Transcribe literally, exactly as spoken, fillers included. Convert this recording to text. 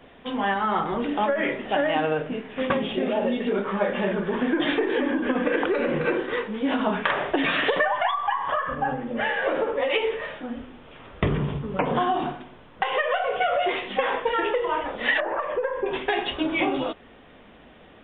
My arm. I'm straight, straight out of it. You two are quite capable. Yuck. Ready? Oh.